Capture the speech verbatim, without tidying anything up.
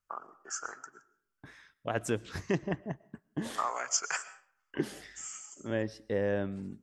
اه كيف انت كده؟ واحد صفر. اه واحد صفر. ماشي. أم...